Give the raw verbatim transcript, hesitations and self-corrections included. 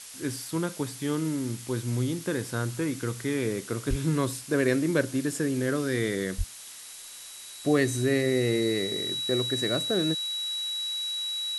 Es una cuestión, pues, muy interesante y creo que creo que nos deberían de invertir ese dinero de, pues, de de lo que se gastan en